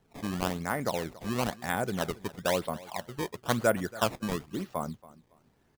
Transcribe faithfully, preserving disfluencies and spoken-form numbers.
two hundred ninety-nine dollars, you want to add another fifty dollars on top of it, it comes out of your customer's refund.